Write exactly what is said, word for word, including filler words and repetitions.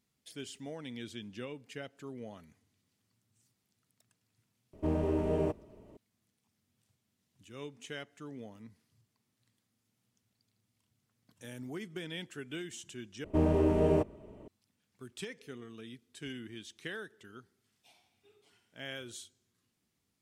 This morning is in Job chapter one. Job chapter one. And we've been introduced to Job, particularly to his character, as